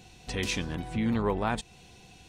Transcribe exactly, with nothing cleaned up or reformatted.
and funeral